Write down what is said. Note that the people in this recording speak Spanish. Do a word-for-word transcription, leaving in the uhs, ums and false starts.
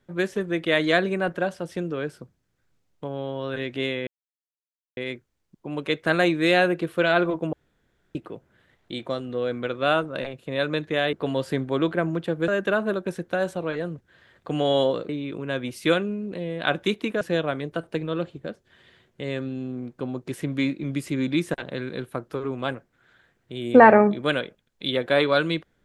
veces de que hay alguien atrás haciendo eso. O de que eh, como que está la idea de que fuera algo como mágico. Y cuando en verdad eh, generalmente hay como se involucran muchas veces detrás de lo que se está desarrollando. Como hay una visión eh, artística de herramientas tecnológicas, em, como que se invi- invisibiliza el, el factor humano. Y, y Claro, bueno, y acá igual mi